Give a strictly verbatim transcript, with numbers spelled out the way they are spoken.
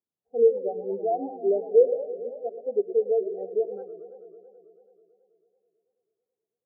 Première Guerre mondiale, leur rôle est d'escorter des convois de navires marins.